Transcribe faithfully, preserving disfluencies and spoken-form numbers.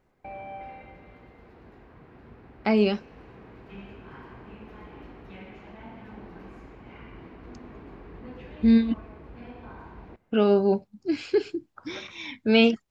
أيوه. مم. برافو. ماشي.